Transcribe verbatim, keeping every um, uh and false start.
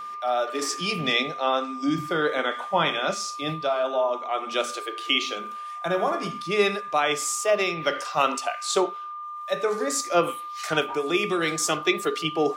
uh, this evening on Luther and Aquinas in dialogue on justification. And I want to begin by setting the context. So at the risk of kind of belaboring something for people